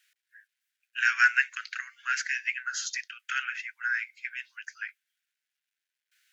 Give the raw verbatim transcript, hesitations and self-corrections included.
La banda encontró un más que digno sustituto en la figura de Kevin Ridley.